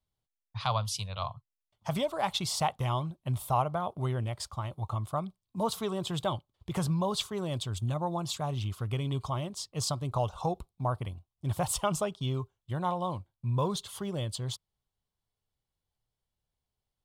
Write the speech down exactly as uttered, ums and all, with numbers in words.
how I'm seeing it all. Have you ever actually sat down and thought about where your next client will come from? Most freelancers don't, because most freelancers' number one strategy for getting new clients is something called hope marketing. And if that sounds like you, you're not alone. Most freelancers